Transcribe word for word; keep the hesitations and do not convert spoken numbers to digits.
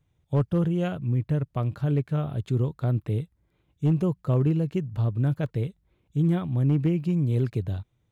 Auto ᱨᱮᱭᱟᱜ metre ᱯᱟᱝᱠᱷᱟ ᱞᱮᱠᱟ ᱟᱹᱪᱩᱨᱚᱜ ᱠᱟᱱᱛᱮ ᱤᱧ ᱫᱚ ᱠᱟᱹᱣᱰᱤ ᱞᱟᱹᱜᱤᱫ ᱵᱷᱟᱵᱽᱱᱟ ᱠᱟᱛᱮ ᱤᱧᱟᱹᱜ ᱢᱟᱱᱤᱵᱮᱜ ᱤᱧ ᱧᱮᱞ ᱠᱮᱫᱟ ᱾